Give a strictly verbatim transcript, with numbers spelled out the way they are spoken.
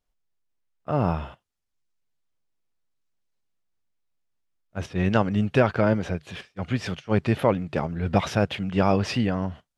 Ah, ah c'est énorme. L'Inter, quand même, ça, en plus, ils ont toujours été forts, l'Inter. Le Barça, tu me diras aussi, hein.